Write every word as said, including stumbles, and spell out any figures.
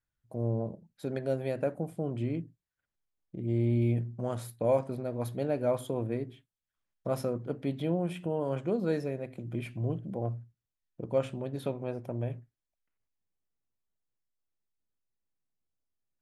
com, se eu não me engano, vinha até com fundi e umas tortas, um negócio bem legal, sorvete. Nossa, eu, eu pedi uns, umas duas vezes aí naquele bicho, muito bom. Eu gosto muito de sobremesa também.